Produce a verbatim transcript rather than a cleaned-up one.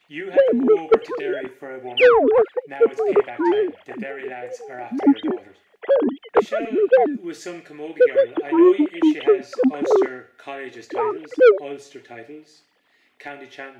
You had to go over to Derry for a woman. Now it's payback time. The Derry lads are after your daughters. Michelle was some camogie girl. I know she has Ulster colleges titles, Ulster titles, county champion